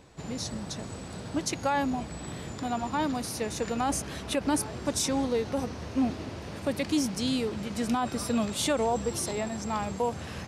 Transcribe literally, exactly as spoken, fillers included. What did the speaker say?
Більше нічого. Ми чекаємо, ми намагаємося, щоб до нас, щоб нас почули, ну, хоч якісь дії дізнатися, ну, що робиться, я не знаю. Бо